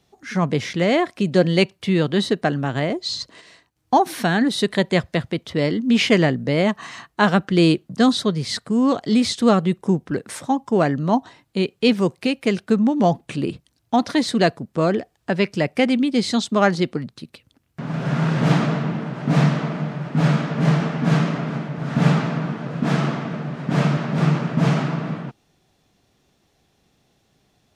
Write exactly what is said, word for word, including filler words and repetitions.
Jean Béchler, qui donne lecture de ce palmarès. Enfin, le secrétaire perpétuel, Michel Albert, a rappelé dans son discours l'histoire du couple franco-allemand et évoqué quelques moments clés. Entrée sous la coupole avec l'Académie des sciences morales et politiques.